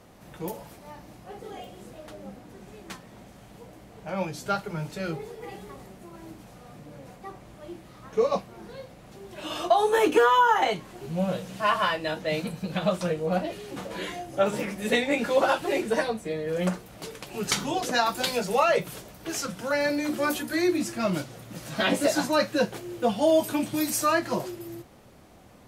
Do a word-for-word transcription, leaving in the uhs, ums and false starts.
Cool. I only stuck them in two. Cool. Oh my god! What? Haha, nothing. I was like, what? I was like, is anything cool happening? Because I don't see anything. What's cool's happening is life. This is a brand new bunch of babies coming. This is like the, the whole complete cycle.